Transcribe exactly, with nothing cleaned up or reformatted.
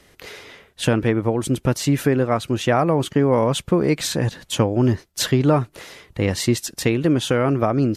Søren Pape Poulsens partifælle Rasmus Jarlov skriver også på X, at tårerne triller. Da jeg sidst talte med Søren, var min